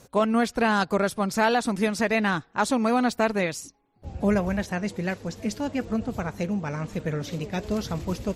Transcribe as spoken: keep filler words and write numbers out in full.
con nuestra corresponsal Asunción Serena. Asun, muy buenas tardes. Hola, buenas tardes, Pilar. Pues es todavía pronto para hacer un balance, pero los sindicatos han puesto